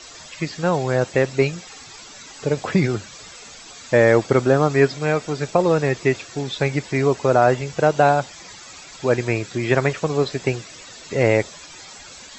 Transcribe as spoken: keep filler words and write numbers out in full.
Difícil não, é até bem tranquilo. É, o problema mesmo é o que você falou, né? Ter tipo o sangue frio, a coragem para dar o alimento. E geralmente quando você tem é,